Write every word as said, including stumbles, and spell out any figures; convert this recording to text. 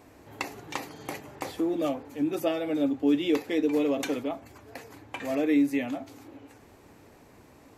Shoe എന്ത് സാധനം വേണ്ടി നമുക്ക് പൊരിയൊക്കെ ഇതുപോലെ വറുത്തെടുക്കാം. വളരെ ഈസിയാണ്.